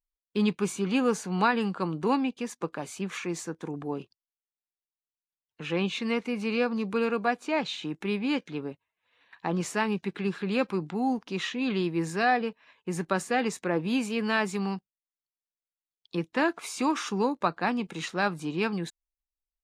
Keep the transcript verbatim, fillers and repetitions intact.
и не поселилась в маленьком домике с покосившейся трубой. Женщины этой деревни были работящие, приветливы. Они сами пекли хлеб и булки, шили и вязали, и запасались провизией на зиму. И так все шло, пока не пришла в деревню